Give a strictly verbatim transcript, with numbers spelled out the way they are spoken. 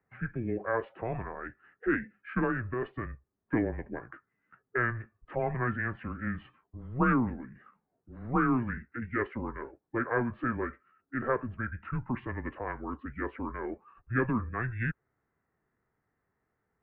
people will ask Tom and I, hey, should I invest in fill in the blank? And Tom and I's answer is rarely, rarely a yes or a no. Like, I would say, like, it happens maybe two percent of the time where it's a yes or a no. The other ninety-eight